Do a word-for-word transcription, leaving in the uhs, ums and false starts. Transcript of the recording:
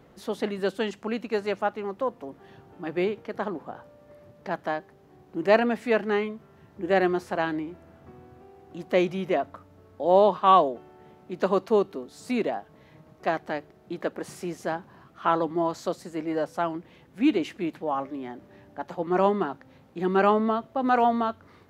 Socializações políticas e a Fátima Toto, mas bem que tá luha. Kata, não dera me firnain, não dera me sarani, e tá ididak, oh how, e tá hototo, sira, kata, e tá precisa, halo mo socialização, vida espiritual nian, kata ho maromak, e ha maromak, pa maromak,